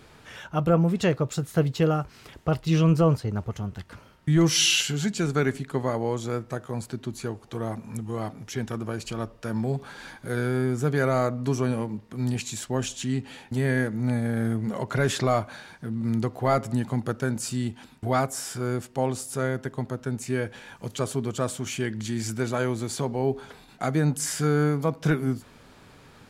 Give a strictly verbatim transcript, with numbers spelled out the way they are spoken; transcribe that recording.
Abramowicza jako przedstawiciela partii rządzącej na początek. Już życie zweryfikowało, że ta konstytucja, która była przyjęta dwadzieścia lat temu, yy, zawiera dużo nieścisłości, nie yy, określa yy, dokładnie kompetencji władz w Polsce. Te kompetencje od czasu do czasu się gdzieś zderzają ze sobą, a więc yy, no, try-